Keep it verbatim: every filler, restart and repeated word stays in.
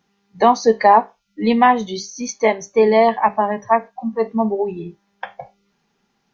Dans ce cas, l'image du système stellaire apparaîtra complètement brouillée.